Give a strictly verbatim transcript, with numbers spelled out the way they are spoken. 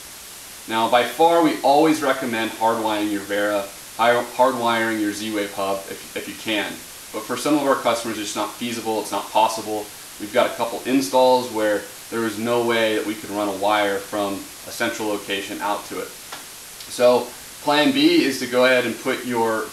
Now, by far, we always recommend hardwiring your Vera, hardwiring your Z-Wave hub if, if you can. But for some of our customers, it's not feasible, it's not possible. We've got a couple installs where there was no way that we could run a wire from a central location out to it. So plan B is to go ahead and put your